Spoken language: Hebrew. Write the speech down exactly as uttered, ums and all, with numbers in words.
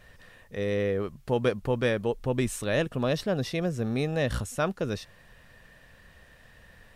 פה, פה, פה, פה בישראל. כלומר, יש לאנשים איזה מין חסם כזה.